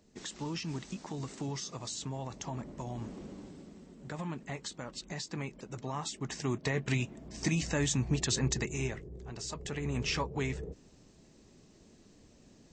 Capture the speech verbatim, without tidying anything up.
The explosion would equal the force of a small atomic bomb. Government experts estimate that the blast would throw debris three thousand meters into the air, and a subterranean shockwave